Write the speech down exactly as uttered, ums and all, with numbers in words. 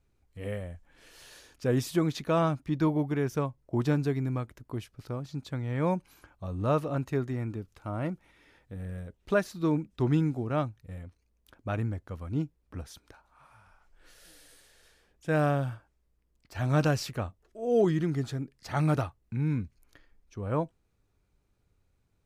예. 자, 이수정 씨가 비도 오고 그래서 고전적인 음악 듣고 싶어서 신청해요. uh, Love Until the End of Time. 예, 플래시도 도밍고랑 예, 마린 맥가번이 불렀습니다. 자, 장하다 씨가 오, 이름 괜찮, 장하다. 음, 좋아요.